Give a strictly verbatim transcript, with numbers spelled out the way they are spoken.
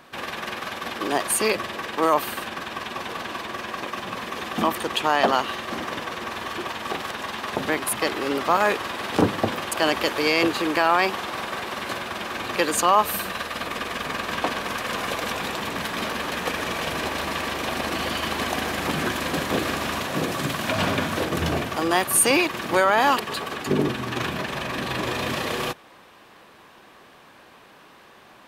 And that's it, we're off, off the trailer. Greg's getting in the boat, it's going to get the engine going, get us off. And that's it, we're out.